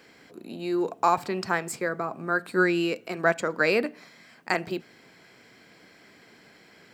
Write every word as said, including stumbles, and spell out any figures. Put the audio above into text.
You oftentimes hear about Mercury in retrograde, and people